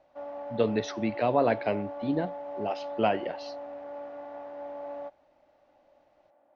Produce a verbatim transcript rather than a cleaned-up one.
donde se ubicaba la cantina Las Playas.